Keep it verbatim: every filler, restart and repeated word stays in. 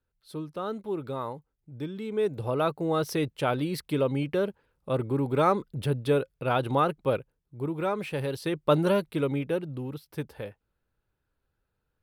सुल्तानपुर गाँव दिल्ली में धौला कुआँ से चालीस किलोमीटर और गुरुग्राम झज्जर राजमार्ग पर गुरुग्राम शहर से पंद्रह किलोमीटर दूर स्थित है।